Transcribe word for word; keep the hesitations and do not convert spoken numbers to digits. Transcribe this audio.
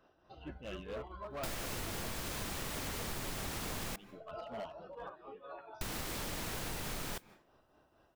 supérieur, soit amélioration.